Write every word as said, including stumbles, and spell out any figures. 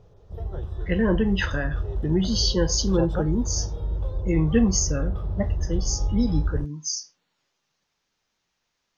Elle a un demi-frère, le musicien Simon Collins, et une demi-sœur, l'actrice Lily Collins.